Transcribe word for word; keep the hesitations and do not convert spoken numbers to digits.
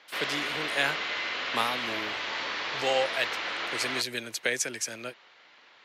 Fordi hun er meget modig. Hvor at, for eksempel hvis vi vender tilbage til Alexander,